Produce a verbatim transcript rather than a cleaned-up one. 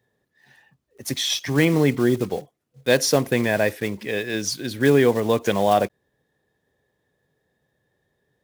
it's extremely breathable. That's something that I think is is really overlooked in a lot of